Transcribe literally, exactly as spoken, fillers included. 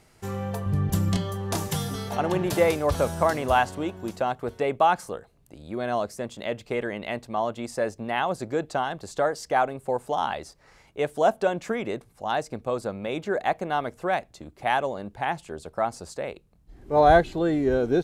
On a windy day north of Kearney last week, we talked with Dave Boxler. The U N L Extension educator in entomology says now is a good time to start scouting for flies. If left untreated, flies can pose a major economic threat to cattle and pastures across the state. Well, actually, uh, this